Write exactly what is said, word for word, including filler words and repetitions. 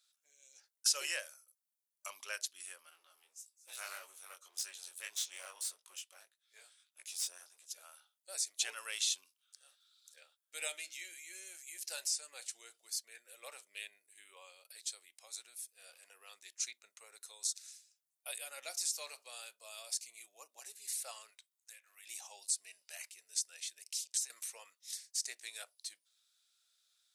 Uh, so yeah, I'm glad to be here, man. I mean, we've had our, we've had our conversations. Eventually, I also pushed back. Yeah. Like you say, I think it's our That's generation. Yeah. yeah. But I mean, you you you've done so much work with men. A lot of men who are H I V positive uh, and around their treatment protocols. I, and I'd like to start off by, by asking you, what, what have you found that really holds men back in this nation, that keeps them from stepping up to